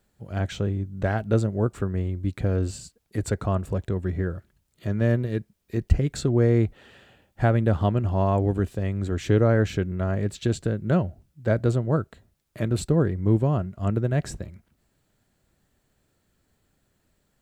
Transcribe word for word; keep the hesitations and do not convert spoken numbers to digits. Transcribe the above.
well, actually, that doesn't work for me because it's a conflict over here. And then it, it takes away having to hum and haw over things, or should I or shouldn't I? It's just a, no, that doesn't work. End of story. Move on. On to the next thing.